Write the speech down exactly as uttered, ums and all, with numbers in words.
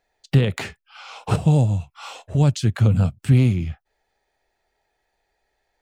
Dick. Oh, what's it gonna be?